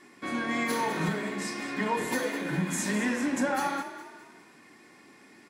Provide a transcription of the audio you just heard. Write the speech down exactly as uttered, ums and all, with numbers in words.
Your grace, your fragrance isn't dark.